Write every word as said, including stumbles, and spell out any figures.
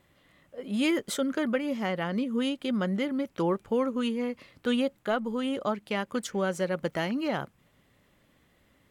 ये सुनकर बड़ी हैरानी हुई कि मंदिर में तोड़-फोड़ हुई है, तो ये कब हुई और क्या कुछ हुआ ज़रा बताएँगे आप?